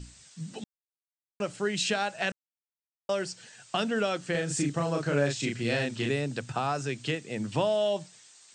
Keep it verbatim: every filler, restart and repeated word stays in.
a free shot at dollars. Underdog Fantasy promo code S G P N. Get in, deposit, get involved.